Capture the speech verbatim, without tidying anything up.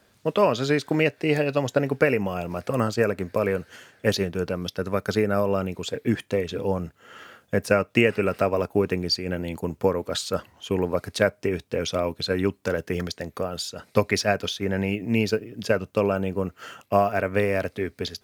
Mutta on se siis, kun miettii ihan jo tuommoista niin kuin pelimaailmaa, että onhan sielläkin paljon esiintyy tämmöistä, että vaikka siinä ollaan niin kuin se yhteisö on, että sä oot tietyllä tavalla kuitenkin siinä niin kuin porukassa, sulla on vaikka chattiyhteys auki, sä juttelet ihmisten kanssa. Toki sä et ole siinä, niin, niin sä, sä et ole tuollainen niin kuin A R V R-tyyppisesti